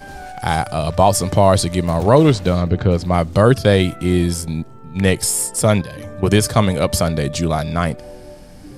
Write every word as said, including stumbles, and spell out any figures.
I uh, bought some parts to get my rotors done because my birthday is next Sunday. Well, this coming up Sunday, July ninth.